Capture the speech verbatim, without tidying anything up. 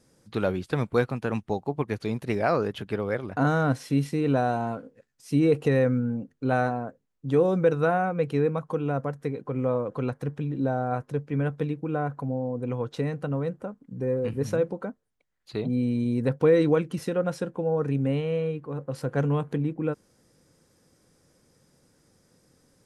¿Tú la viste? ¿Me puedes contar un poco? Porque estoy intrigado, de hecho quiero verla. Ah, sí, sí, la, sí, es que mm, la, yo en verdad me quedé más con la parte, que- con, lo- con las tres, peli- las tres primeras películas como de los ochenta noventa de, de esa Ujú. época. Sí. Y después igual quisieron hacer como remake o, o sacar nuevas películas